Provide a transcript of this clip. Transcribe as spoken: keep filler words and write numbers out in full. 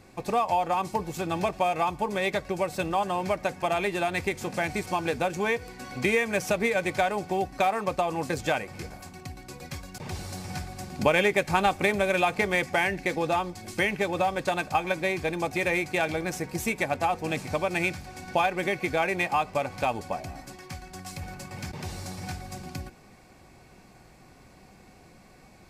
मथुरा और रामपुर दूसरे नंबर पर। रामपुर में एक अक्टूबर से नौ नवंबर तक पराली जलाने के एक सौ पैंतीस मामले दर्ज हुए। डीएम ने सभी अधिकारियों को कारण बताओ नोटिस जारी किया। बरेली के थाना प्रेमनगर इलाके में पेंट के गोदाम पेंट के गोदाम में अचानक आग लग गई। गनीमत ये रही कि आग लगने से किसी के हताहत होने की खबर नहीं। फायर ब्रिगेड की गाड़ी ने आग पर काबू पाया।